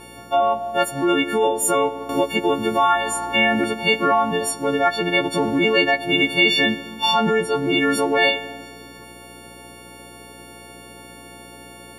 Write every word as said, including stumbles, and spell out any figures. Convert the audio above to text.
That's really cool. So what people have devised, and there's a paper on this where they've actually been able to relay that communication hundreds of meters away.